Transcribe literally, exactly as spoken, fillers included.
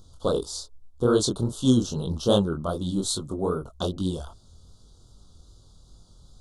place, there is a confusion engendered by the use of the word idea.